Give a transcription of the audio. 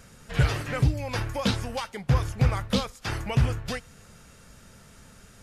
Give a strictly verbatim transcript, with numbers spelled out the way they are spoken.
Now who on the fuss so I can bust when I cuss? My look bring